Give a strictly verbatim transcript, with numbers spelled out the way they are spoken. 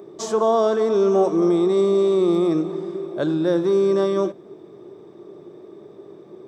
بشرى للمؤمنين الذين يقيمون